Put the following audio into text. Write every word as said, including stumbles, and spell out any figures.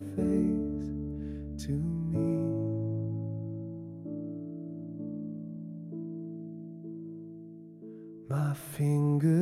face to me. My fingers